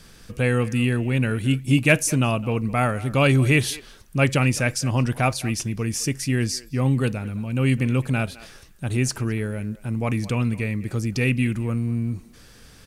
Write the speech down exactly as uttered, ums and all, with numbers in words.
Player of the Year winner, he he gets the nod, Beauden Barrett, a guy who hit, like Johnny Sexton, one hundred caps recently, but he's six years younger than him. I know you've been looking at, at his career and, and what he's done in the game, because he debuted when